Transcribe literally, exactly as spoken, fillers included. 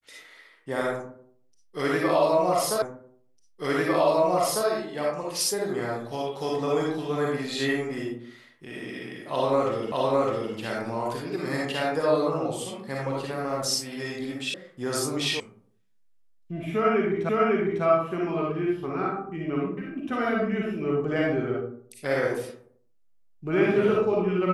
Yani öyle bir alan varsa öyle bir alan varsa yapmak isterim yani. Kod, kodlamayı kullanabileceğim bir e, alan arıyorum. Alan arıyorum kendime. Anlatabildim mi? Hem kendi alanım olsun, hem makine mühendisliği ile ilgili bir şey, yazılım işi. Şimdi şöyle bir şöyle bir tavsiyem olabilir sana. Bilmiyorum. Muhtemelen biliyorsunuz Blender'ı. Evet, Blender'da biliyorum. kod